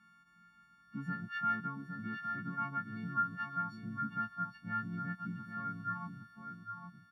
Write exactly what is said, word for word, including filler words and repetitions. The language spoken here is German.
Diese Entscheidung verliert für die Arbeitnehmer und Arbeitnehmer, was finanziell negative Folgen haben.